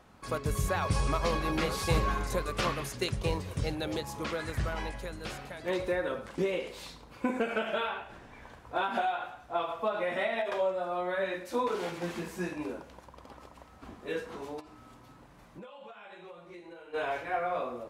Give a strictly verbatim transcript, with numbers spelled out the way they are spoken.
For the South, my only mission to the code I'm sticking in the midst of gorillas, bound killers. Ain't that a bitch? I, I fucking had one already. Two of them bitches sitting there. It's cool. Nobody gonna get nothing. I got all of them.